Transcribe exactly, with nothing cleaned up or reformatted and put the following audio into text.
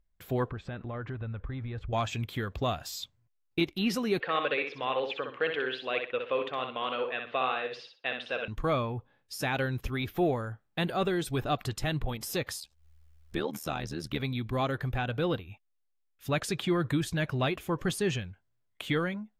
four percent larger than the previous Wash and Cure Plus. It easily accommodates models from printers like the Photon Mono M fives, M seven Pro, Saturn three four, and others with up to ten point six build sizes, giving you broader compatibility. FlexiCure Gooseneck Light for precision, curing,